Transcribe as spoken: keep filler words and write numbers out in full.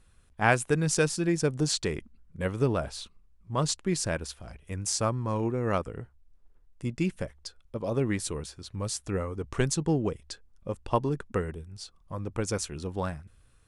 as the necessities of the state, nevertheless, must be satisfied in some mode or other, the defect of other resources must throw the principal weight of public burdens on the possessors of land.